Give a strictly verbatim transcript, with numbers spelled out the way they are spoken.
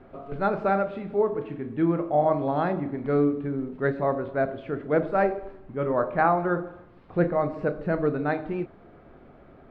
There's not a sign-up sheet for it, but you can do it online. You can go to Grace Harvest Baptist Church website, you go to our calendar, click on September the nineteenth.